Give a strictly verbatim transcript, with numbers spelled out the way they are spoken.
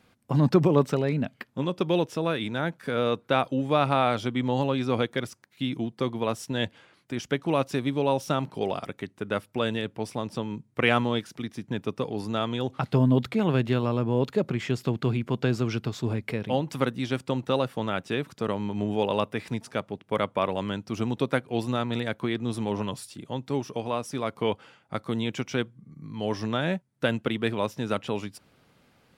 Ono to bolo celé inak. Ono to bolo celé inak. Tá úvaha, že by mohlo ísť o hackerský útok, vlastne tie špekulácie vyvolal sám Kollár, keď teda v pléne poslancom priamo explicitne toto oznámil. A to on odkiaľ vedel, alebo odkiaľ prišiel s touto hypotézou, že to sú hackeri? On tvrdí, že v tom telefonáte, v ktorom mu volala technická podpora parlamentu, že mu to tak oznámili ako jednu z možností. On to už ohlásil ako, ako niečo, čo je možné. Ten príbeh vlastne začal žiť